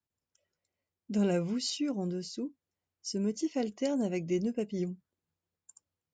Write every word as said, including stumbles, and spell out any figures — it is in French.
Dans la voussure en dessous, ce motif alterne avec des nœuds papillons.